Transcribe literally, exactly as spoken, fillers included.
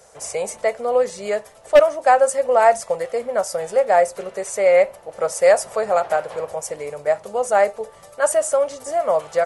Ciência e Tecnologia foram julgadas regulares com determinações legais pelo T C E. O processo foi relatado pelo conselheiro Humberto Bosaipo na sessão de dezenove de